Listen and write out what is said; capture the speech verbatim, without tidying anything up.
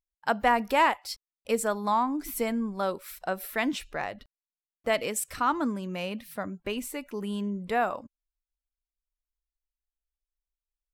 A baguette is a long, thin loaf of French bread that is commonly made from basic lean dough.